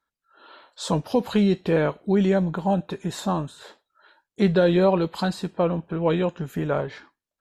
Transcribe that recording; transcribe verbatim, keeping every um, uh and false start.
Son propriétaire, William Grant et Sons, est d'ailleurs le principal employeur du village.